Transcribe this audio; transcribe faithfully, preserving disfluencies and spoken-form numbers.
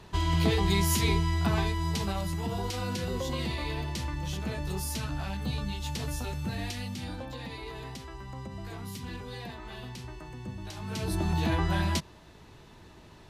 K D C aj u nás bola už nie je, už preto sa ani nič podstatné neudeje. Kam smerujeme, tam raz budeme.